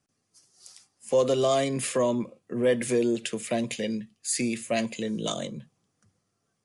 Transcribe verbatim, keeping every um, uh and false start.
For the line from Readville to Franklin, see Franklin Line.